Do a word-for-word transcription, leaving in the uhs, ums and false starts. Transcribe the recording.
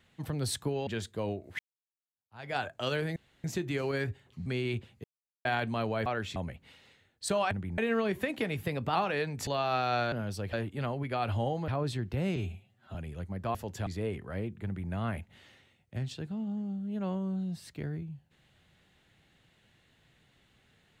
from the school, just go, I got other things to deal with. Me, dad, my wife, daughter, she told me. So I didn't really think anything about it until uh, I was like, uh, you know, we got home. How was your day, honey? Like my daughter will tell, she's eight, right? Gonna be nine. And she's like, oh, you know, scary.